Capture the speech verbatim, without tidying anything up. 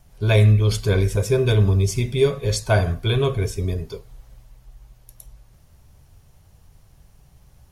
La industrialización del municipio está en pleno crecimiento.